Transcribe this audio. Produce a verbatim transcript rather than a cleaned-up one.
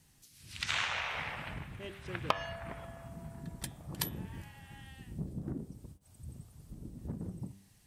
Hit center.